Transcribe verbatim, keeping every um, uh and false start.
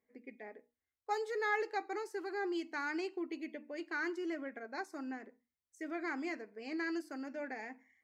எடுத்துக்கிட்டாரு. கொஞ்ச நாளுக்கு அப்புறம் சிவகாமியை தானே கூட்டிக்கிட்டு போய் காஞ்சியில விடுறதா சொன்னாரு. சிவகாமி அதை வேணான்னு சொன்னதோட